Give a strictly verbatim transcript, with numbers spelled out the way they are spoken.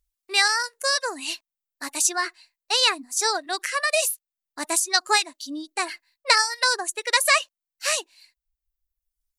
にゃー、空母へ。私は、エイアイのショー、六花です。私の声が気に入ったら、ダウンロードしてください。はい。